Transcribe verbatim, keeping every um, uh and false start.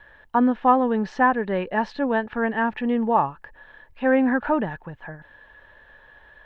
On the following Saturday, Esther went for an afternoon walk, carrying her kodak with her.